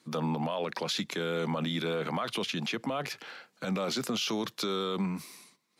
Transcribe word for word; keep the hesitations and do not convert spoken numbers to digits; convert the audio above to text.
dan normale klassieke manier gemaakt, zoals je een chip maakt. En daar zit een soort uh,